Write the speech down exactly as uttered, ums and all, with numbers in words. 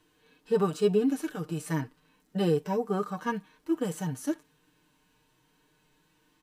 Hiệp hội chế biến và xuất khẩu thủy sản để tháo gỡ khó khăn, thúc đẩy sản xuất